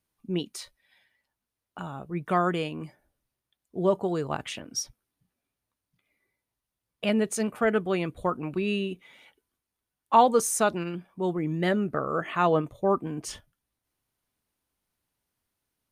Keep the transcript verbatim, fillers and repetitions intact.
meet uh, regarding local elections. And it's incredibly important. We all of a sudden will remember how important